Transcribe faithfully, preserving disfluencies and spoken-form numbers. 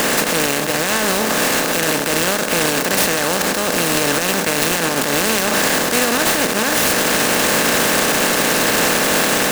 eh, llegado en el interior el trece de agosto y el veinte allí en Montevideo, pero más, más